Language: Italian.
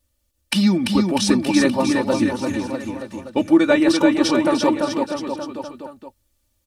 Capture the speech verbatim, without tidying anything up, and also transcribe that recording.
Chiunque può sentire quanto da dire, oppure dai ascolto soltanto